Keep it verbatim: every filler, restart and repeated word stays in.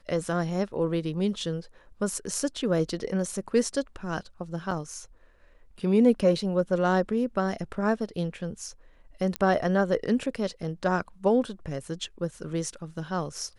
as I have already mentioned, was situated in a sequestered part of the house, communicating with the library by a private entrance and by another intricate and dark vaulted passage with the rest of the house.